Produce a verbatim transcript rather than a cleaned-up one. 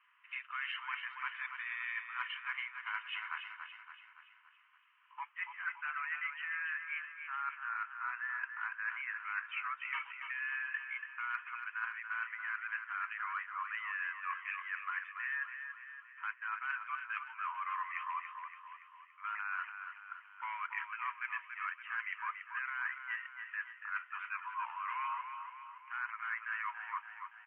دیدگاه شما نسبت به نقش این طرح چقدر؟ خب یکی از دلایلی که این طرح در سطح علنی رد شد این بود که این طرح به نحوی برمیگرده به تغییر آیین‌نامه داخلی مجلس، حداقل دو سوم آرا رو میخواست و با اختلاف بسیار کمی با سه رأی از دو سوم آرا طرح رأی نیاورد